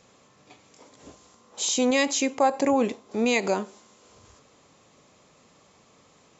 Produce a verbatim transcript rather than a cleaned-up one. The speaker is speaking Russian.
щенячий патруль мега